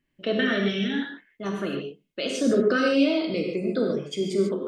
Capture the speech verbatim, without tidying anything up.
Cái bài này á là phải vẽ sơ đồ cây ấy để tính tuổi, trừ trừ cộng